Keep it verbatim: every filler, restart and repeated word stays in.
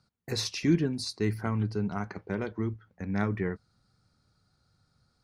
As students they founded an a cappella group and now they're